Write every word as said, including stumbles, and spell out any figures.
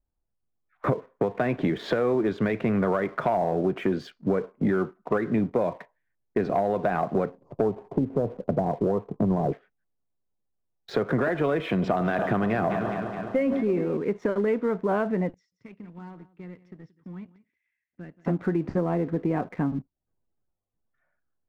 Well, thank you. So is Making the Right Call, which is what your great new book is all about, what sports teach us about work and life. So congratulations on that coming out. Thank you. It's a labor of love, and it's taken a while to get it to this point, but I'm pretty delighted with the outcome.